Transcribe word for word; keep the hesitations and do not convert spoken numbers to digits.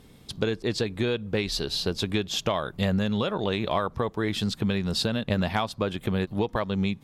But it, it's a good basis. It's a good start. And then literally our Appropriations Committee in the Senate and the House Budget Committee will probably meet